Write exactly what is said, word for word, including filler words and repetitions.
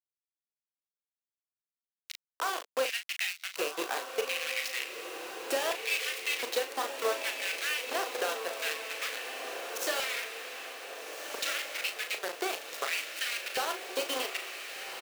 Oh, wait, I think I, okay, I think I understand. Does he just want to work no, no, no. So, different things, right? Stop digging it